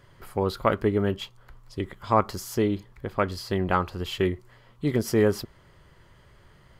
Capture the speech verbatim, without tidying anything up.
before. It's quite a big image, so you can, hard to see. If I just zoom down to the shoe, you can see there's